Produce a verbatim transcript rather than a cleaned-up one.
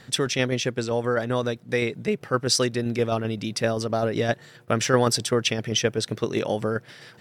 Tour Championship is over. I know that they, they purposely didn't give out any details about it yet, but I'm sure once the Tour Championship is completely over,